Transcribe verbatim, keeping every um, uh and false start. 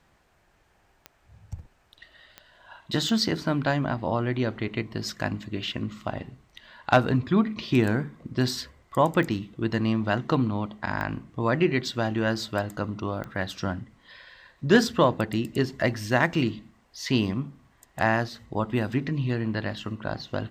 Just to save some time, I've already updated this configuration file. I've included here this property with the name welcome note and provided its value as welcome to a restaurant. This property is exactly same as what we have written here in the restaurant class welcome.